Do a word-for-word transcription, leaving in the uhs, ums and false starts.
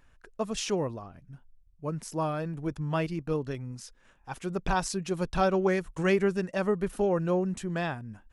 of a shoreline, once lined with mighty buildings, after the passage of a tidal wave greater than ever before known to man.